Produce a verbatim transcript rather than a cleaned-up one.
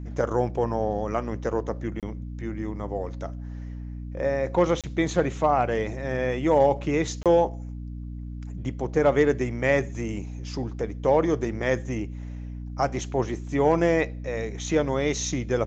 interrompono, l'hanno interrotta più di, più di una volta. Eh, cosa si pensa di fare? Eh, io ho chiesto di poter avere dei mezzi sul territorio, dei mezzi a disposizione, eh, siano essi della